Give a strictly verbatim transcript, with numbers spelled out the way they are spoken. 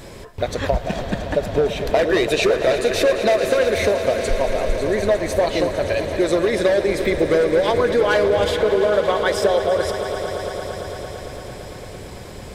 That's a cop-out. That's bullshit. I agree, it's a shortcut. It's a short, no, it's not even a shortcut, it's a cop-out. There's a reason all these fucking, there's a reason all these people go and go, I want to do ayahuasca to learn about myself, I want to